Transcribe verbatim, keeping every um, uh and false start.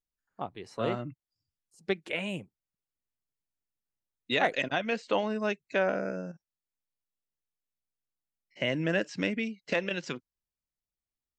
Obviously. Um, it's a big game. Yeah, right. And I missed only like uh, ten minutes, maybe? ten minutes of